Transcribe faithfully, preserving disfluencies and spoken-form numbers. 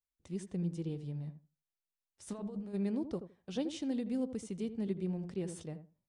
ветвистыми деревьями. В свободную минуту женщина любила посидеть на любимом кресле